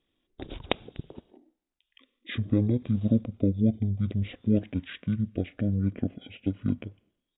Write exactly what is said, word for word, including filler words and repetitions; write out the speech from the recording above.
Чемпионат Европы по водным видам спорта: четыре по сто метров эстафета.